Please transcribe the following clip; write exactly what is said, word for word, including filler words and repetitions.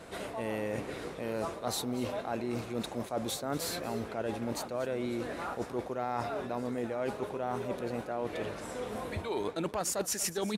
é, é, assumir ali junto com o Fábio Santos, é um cara de muita história, e vou procurar dar o meu melhor e procurar representar o Alter. Pindu, ano passado você se deu muito